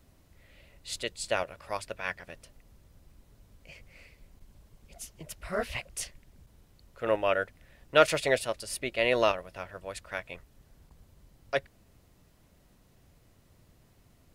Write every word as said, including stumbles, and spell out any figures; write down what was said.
stitched out across the back of it. It's, it's perfect, Kuno muttered, not trusting herself to speak any louder without her voice cracking. I...